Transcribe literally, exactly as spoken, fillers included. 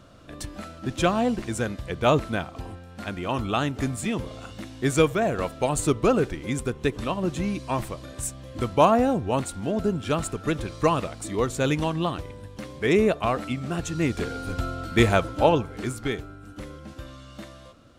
The child is an adult now, and the online consumer is aware of possibilities that technology offers. The buyer wants more than just the printed products you are selling online. They are imaginative. They have always been.